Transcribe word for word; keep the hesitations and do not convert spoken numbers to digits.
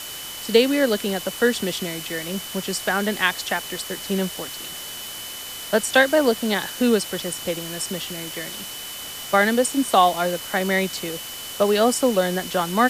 Today we are looking at the first missionary journey, which is found in Acts chapters thirteen and fourteen. Let's start by looking at who is participating in this missionary journey. Barnabas and Saul are the primary two, but we also learn that John Mark